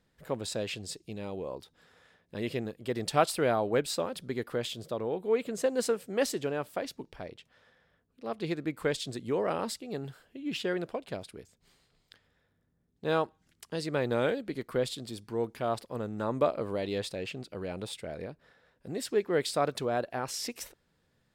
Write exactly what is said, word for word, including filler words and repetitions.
conversations in our world. Now, you can get in touch through our website, bigger questions dot org, or you can send us a message on our Facebook page. We'd love to hear the big questions that you're asking and who you're sharing the podcast with. Now, as you may know, Bigger Questions is broadcast on a number of radio stations around Australia, and this week we're excited to add our sixth